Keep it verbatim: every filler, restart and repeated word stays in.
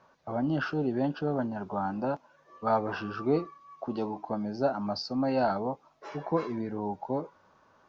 Abanyeshuri benshi b'Abanyarwanda babujijwe kujya gukomeza amasomo yabo kuko ibiruhuko